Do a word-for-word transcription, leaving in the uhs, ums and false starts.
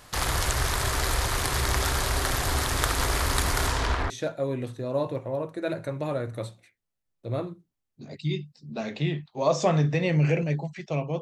الشقه والاختيارات والحوارات كده، لا كان ظهري هيتكسر. تمام. ده اكيد، ده اكيد، واصلا الدنيا من غير ما يكون في طلبات